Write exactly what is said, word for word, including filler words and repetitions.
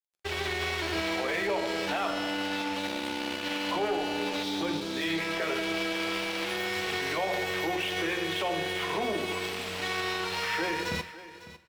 Away you go. Now. Gå, undvikare. Jag hos den som tror. Ske.